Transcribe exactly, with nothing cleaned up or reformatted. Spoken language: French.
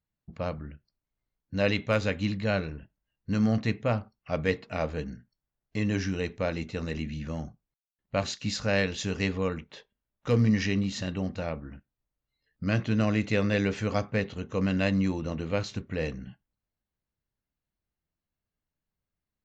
coupable. N'allez pas à Gilgal, ne montez pas à Beth-Aven, et ne jurez pas l'Éternel est vivant, parce qu'Israël se révolte comme une génisse indomptable. Maintenant l'Éternel le fera paître comme un agneau dans de vastes plaines.